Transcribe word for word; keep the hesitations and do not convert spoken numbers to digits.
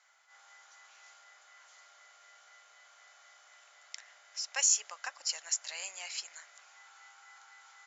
Спасибо, как у тебя настроение, Афина?